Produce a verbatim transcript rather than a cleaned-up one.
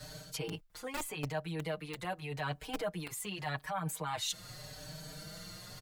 Please see w w w dot p w c dot com slash